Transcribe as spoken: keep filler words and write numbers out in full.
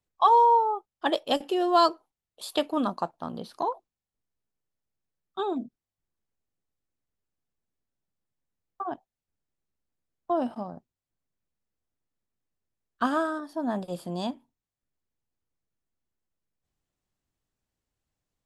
ああ、あれ、野球はしてこなかったんですか？うん。はい。はいはい。ああ、そうなんですね。